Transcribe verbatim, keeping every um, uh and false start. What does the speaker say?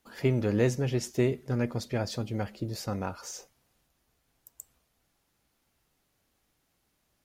Rime de lèse-majesté dans la conspiration du marquis de Saint-Mars.